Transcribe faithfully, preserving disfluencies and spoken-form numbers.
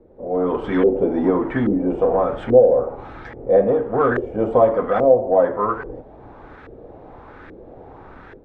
oil seal to the O two, just a lot smaller. And it works just like a valve wiper.